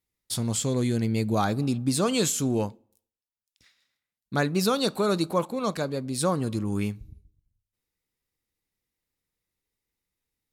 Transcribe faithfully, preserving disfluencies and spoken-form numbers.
sono solo io nei miei guai, quindi il bisogno è suo, ma il bisogno è quello di qualcuno che abbia bisogno di lui.